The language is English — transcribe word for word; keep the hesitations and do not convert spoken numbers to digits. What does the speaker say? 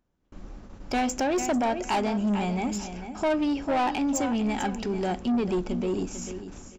There are stories about Adan Jimenez, Hori Hua, and Zarina Abdullah in the database.